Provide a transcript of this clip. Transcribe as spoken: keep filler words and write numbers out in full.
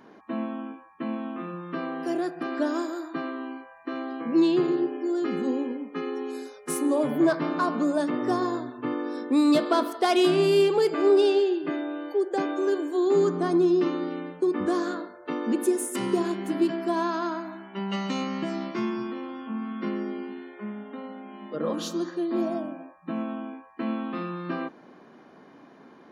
Коротка, дни плывут, словно облака, неповторимы дни. Куда плывут они? Туда, где спят века. Прошлых лет